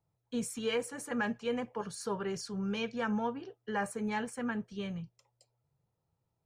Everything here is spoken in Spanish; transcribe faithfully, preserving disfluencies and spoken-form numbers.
Y si ese se mantiene por sobre su media móvil, la señal se mantiene.